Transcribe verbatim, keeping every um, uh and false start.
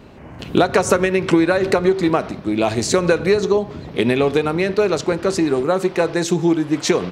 La C A S también incluirá el cambio climático y la gestión del riesgo en el ordenamiento de las cuencas hidrográficas de su jurisdicción.